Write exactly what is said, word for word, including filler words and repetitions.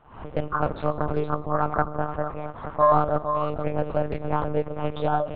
लेकिन हर सौ घड़ी हम थोड़ा कम कर सकें सको और अपनी